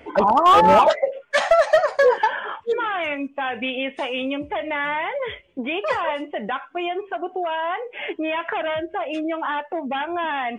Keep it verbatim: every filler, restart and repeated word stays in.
Oh! Maayong sa inyong tanan, gikan sa dakbayan sa butuan, niya karan sa inyong atubangan.